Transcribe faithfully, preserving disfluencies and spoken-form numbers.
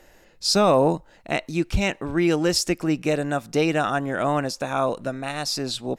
So uh, you can't realistically get enough data on your own as to how the masses will